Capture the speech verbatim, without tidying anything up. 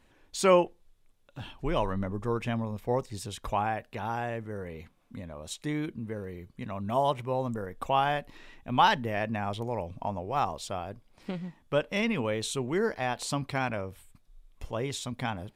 So we all remember George Hamilton the Fourth. He's this quiet guy, very, you know, astute and very, you know, knowledgeable and very quiet. And my dad now is a little on the wild side. But anyway, so we're at some kind of place, some kind of